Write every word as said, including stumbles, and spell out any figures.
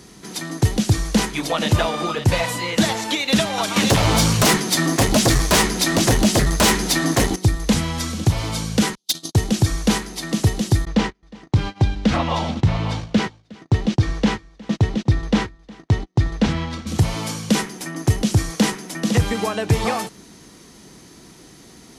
You wanna know who the best is? Let's get it on. Get it on. Come on. If you wanna be young.